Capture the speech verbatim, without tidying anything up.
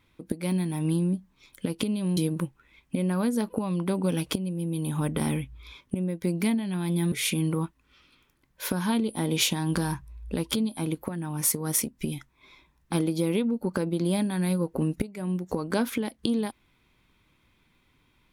kupigana na mimi, lakini mjibu. Ninaweza kuwa mdogo lakini mimi ni hodari. Nimepigana na wanyama shindwa. Fahali alishangaa, lakini alikuwa na wasiwasi pia. Alijaribu kukabiliana naye kwa kumpiga mbu kwa ghafla ila